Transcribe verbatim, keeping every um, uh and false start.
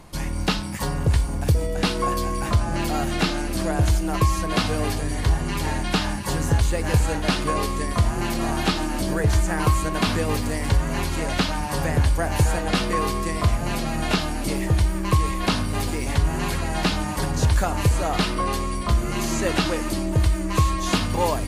Crass Nuts in the building. Just Jay is in the building. Bridgetown's in the building. Yeah, Van Reps in the building. Yeah, yeah, yeah. Put your cups up. Sit with me. Boy.